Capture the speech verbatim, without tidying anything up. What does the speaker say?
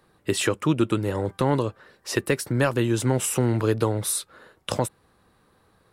et surtout de donner à entendre ces textes merveilleusement sombres et denses, trans